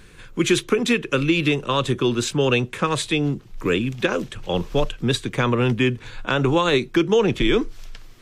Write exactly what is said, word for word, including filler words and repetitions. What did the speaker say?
which has printed a leading article this morning casting grave doubt on what Mr Cameron did and why. Good morning to you.